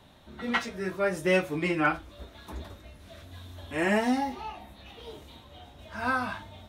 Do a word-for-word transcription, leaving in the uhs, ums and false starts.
Let me check the device there for me now. Eh? Ah.